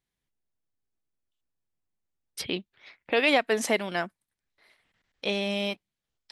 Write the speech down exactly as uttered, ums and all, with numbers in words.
Sí, creo que ya pensé en una. Eh,